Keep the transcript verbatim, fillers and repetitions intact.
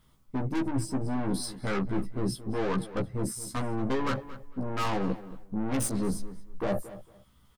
He didn't seduce her with his words, but his sombre, null messages that